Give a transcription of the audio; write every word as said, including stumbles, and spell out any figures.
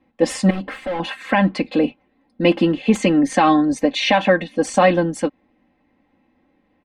The snake fought frantically, making hissing sounds that shattered the silence of